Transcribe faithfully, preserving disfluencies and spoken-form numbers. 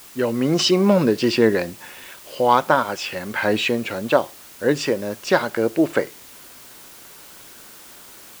有明星梦的这些人，花大钱拍宣传照，而且呢价格不菲。